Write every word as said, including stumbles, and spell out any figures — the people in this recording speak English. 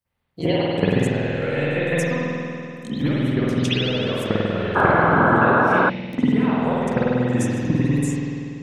Yeah, that is uh, it's not, you know, if your teacher, your friend, uh, yeah, all tell me this, it's